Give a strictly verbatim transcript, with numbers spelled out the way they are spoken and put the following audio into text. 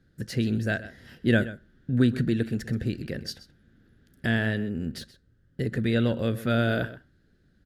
the teams that, you know, we could be looking to compete against. And there could be a lot of uh,